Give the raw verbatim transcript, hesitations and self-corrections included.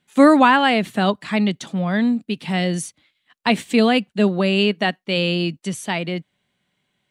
for a while I have felt kind of torn because I feel like the way that they decided